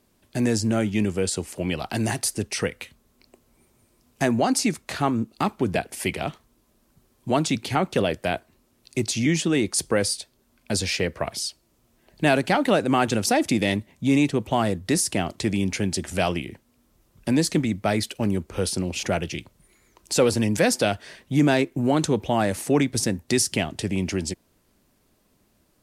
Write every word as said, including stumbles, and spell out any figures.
And there's no universal formula. And that's the trick. And once you've come up with that figure, once you calculate that, it's usually expressed as a share price. Now, to calculate the margin of safety then, you need to apply a discount to the intrinsic value. And this can be based on your personal strategy. So as an investor, you may want to apply a forty percent discount to the intrinsic.